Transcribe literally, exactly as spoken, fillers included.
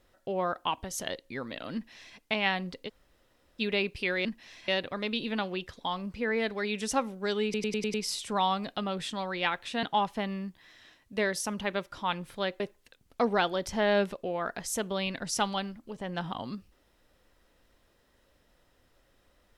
or opposite your moon. And it's a few day period, or maybe even a week long period where you just have really strong emotional reaction. Often there's some type of conflict with a relative or a sibling or someone within the home.